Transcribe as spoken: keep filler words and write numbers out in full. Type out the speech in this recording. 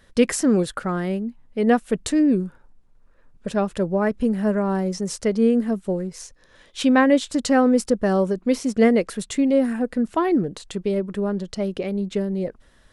Dixon was crying, enough for two. But after wiping her eyes and steadying her voice, she managed to tell Mister Bell that Missus Lennox was too near her confinement to be able to undertake any journey at